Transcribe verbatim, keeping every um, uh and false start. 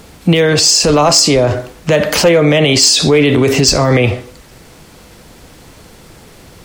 near Sellasia that Cleomenes waited with his army.